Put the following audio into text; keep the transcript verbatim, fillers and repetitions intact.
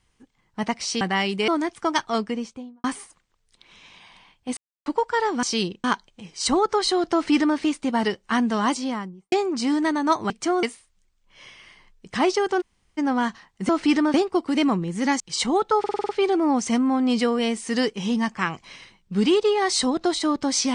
私、話題で夏子がお送りしています。えここからは、ショートショートフィルムフェスティバル&アジアにせんじゅうななの会場です。会場となるのは、フィルム全国でも珍しいショートフィルムを専門に上映する映画館、ブリリアショートショートシア